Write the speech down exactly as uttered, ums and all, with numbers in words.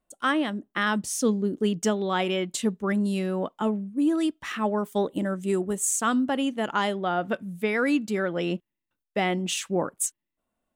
I am absolutely delighted to bring you a really powerful interview with somebody that I love very dearly, Ben Schwartz.